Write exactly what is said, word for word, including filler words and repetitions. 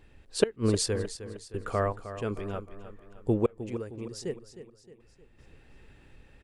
Certainly, sir, said Carl, jumping up. Well, where would you like me to sit?